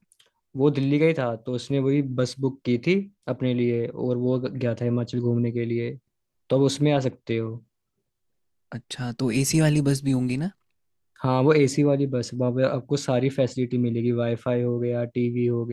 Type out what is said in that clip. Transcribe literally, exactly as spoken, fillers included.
वो दिल्ली का ही था, तो उसने वही बस बुक की थी अपने लिए, और वो गया था हिमाचल घूमने के लिए। तो अब उसमें आ सकते हो। अच्छा, तो एसी वाली बस भी होंगी ना? हाँ, वो एसी वाली बस, वहाँ पे आपको सारी फैसिलिटी मिलेगी, वाईफाई हो गया, टीवी हो